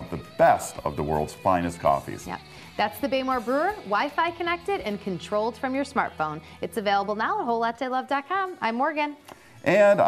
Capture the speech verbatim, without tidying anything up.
the best of the world's finest coffees. Yep. That's the Baymore Brewer, Wi-Fi connected and controlled from your smartphone. It's available now at whole latte love dot com. I'm Morgan. And